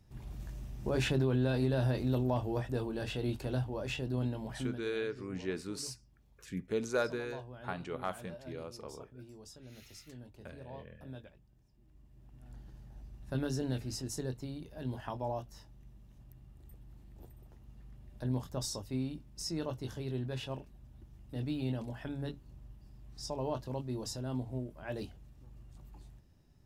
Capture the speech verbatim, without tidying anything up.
وأشهد أن لا إله إلا الله وحده لا شريك له وأشهد أن محمد شده رو جزوس تریپل زده، پنجاه و هفت امتیاز آورده. أما بعد فما زلنا في سلسلة المحاضرات المختصة في سيرة خير البشر نبينا محمد صلوات ربي وسلامه عليه.